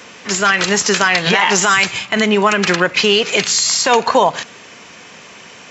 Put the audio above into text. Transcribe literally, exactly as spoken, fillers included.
design and this design and yes. that design, and then you want them to repeat. It's so cool.